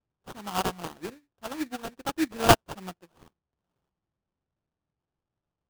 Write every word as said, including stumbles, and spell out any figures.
sama orang lain, kalau hubungan kita tuh jelas sama Tuhan.